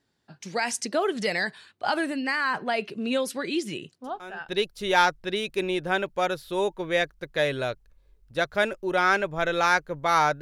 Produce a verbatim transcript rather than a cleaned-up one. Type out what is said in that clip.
dressed to go to the dinner. But other than that, like, meals were easy. अंतरिक्ष यात्रीक निधन पर शोक व्यक्त कयलक। जखन उड़ान भरलाक बाद